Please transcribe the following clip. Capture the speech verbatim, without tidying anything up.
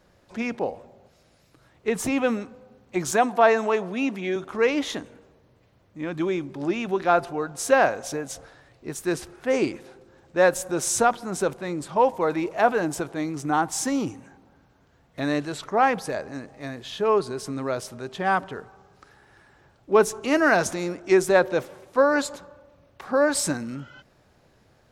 people. It's even exemplified in the way we view creation. You know, do we believe what God's Word says? It's, it's this faith that's the substance of things hoped for, the evidence of things not seen. And it describes that, and, and it shows us in the rest of the chapter. What's interesting is that the first person